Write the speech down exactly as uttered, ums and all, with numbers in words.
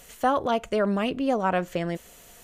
felt like there might be a lot of family